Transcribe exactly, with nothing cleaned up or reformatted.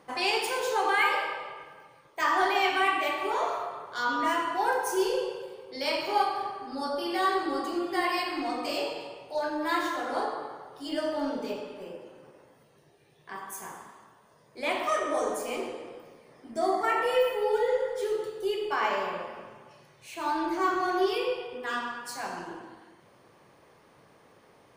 পেয়েছো সবাই? তাহলে এবার দেখো আমরা পড়ছি লেখক মতিলাল মজুমদারের মতে কন্যা শরৎ কিরকম দেখতে। আচ্ছা, লেখক বলছেন দোপাটি ফুল চুটকি পায়ে সন্ধ্যামণির নাক চাবি।